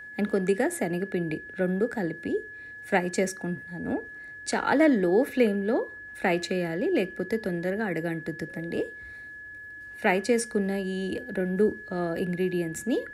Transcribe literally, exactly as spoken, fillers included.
And కొద్దిగా శనగపిండి రెండు కలిపి ఫ్రై చేసుకుంటున్నాను. చాలా లో ఫ్లేమ్లో ఫ్రై చేయాలి, లేకపోతే తొందరగా అడుగంటుతుందండి. ఫ్రై చేసుకున్న ఈ రెండు ఇంగ్రీడియంట్స్ని